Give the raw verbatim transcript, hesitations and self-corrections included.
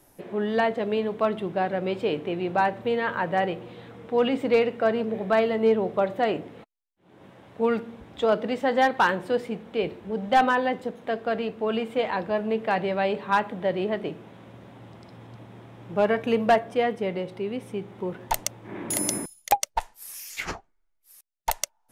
ખુલ્લા જમીન ઉપર જુગાર રમે છે તેવી બાતમીના આધારે પોલીસ રેડ કરી મોબાઈલ અને રોકડ સહિત કુલ ચોત્રીસ હજાર પાંચસો સિત્તેર મુદ્દામાલ જપ્ત કરી પોલીસે આગળની કાર્યવાહી હાથ ધરી હતી। ભરત લિંબાચિયા, જેડેશ ટીવી, સિદ્ધપુર।